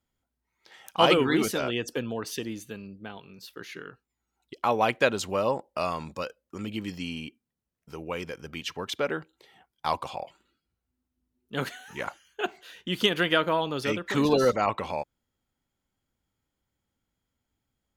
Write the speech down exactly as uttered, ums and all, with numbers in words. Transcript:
Although recently it's been more cities than mountains for sure. I like that as well. Um, but let me give you the the way that the beach works better. Alcohol. Okay. Yeah. You can't drink alcohol in those a other places? A cooler of alcohol.